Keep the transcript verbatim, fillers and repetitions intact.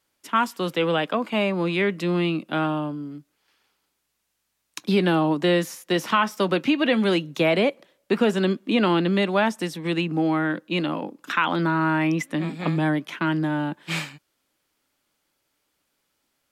hostels, they were like, okay, well, you're doing, um, you know, this this hostel, but people didn't really get it because in the, you know, in the Midwest, it's really more, you know, colonized and mm-hmm. Americana.